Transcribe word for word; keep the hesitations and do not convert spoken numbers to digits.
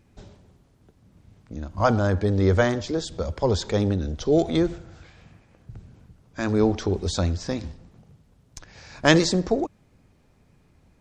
You know, I may have been the evangelist, but Apollos came in and taught you, and we all taught the same thing. And it's important